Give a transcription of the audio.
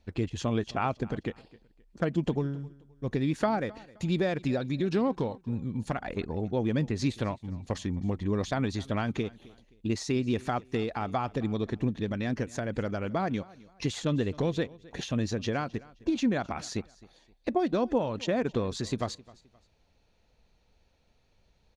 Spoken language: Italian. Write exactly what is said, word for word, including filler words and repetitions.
perché ci sono le chat, perché fai tutto quello che devi fare, ti diverti dal videogioco. Fra, ovviamente esistono, forse molti di voi lo sanno, esistono anche le sedie fatte a water in modo che tu non ti debba neanche alzare per andare al bagno. Cioè ci sono delle cose che sono esagerate, diecimila passi. E poi dopo, certo, se si fa